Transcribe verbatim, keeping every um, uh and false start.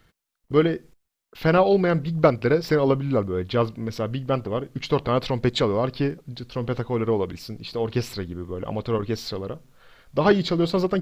Böyle fena olmayan big bandlere seni alabilirler böyle. Caz mesela big band de var. Üç dört tane trompetçi alıyorlar ki trompet akorları olabilsin. İşte orkestra gibi böyle amatör orkestralara. Daha iyi çalıyorsan zaten